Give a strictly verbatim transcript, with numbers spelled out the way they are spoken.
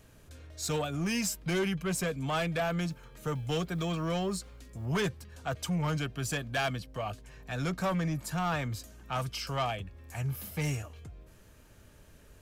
So at least thirty percent mind damage for both of those rolls with a two hundred percent damage proc. And look how many times I've tried and failed.